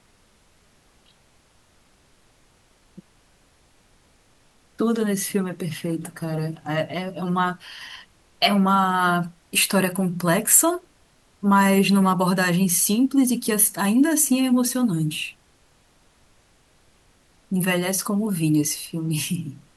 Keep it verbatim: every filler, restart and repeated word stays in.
Tudo nesse filme é perfeito, cara. É, é é uma, é uma história complexa, mas numa abordagem simples e que as- ainda assim é emocionante. Envelhece como vinho esse filme.